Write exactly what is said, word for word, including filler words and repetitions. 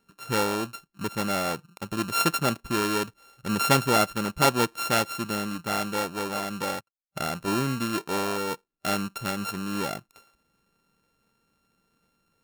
killed within a, I believe, a six-month period in the Central African Republic, South Sudan, Uganda, Rwanda, uh, Burundi, or and Tanzania.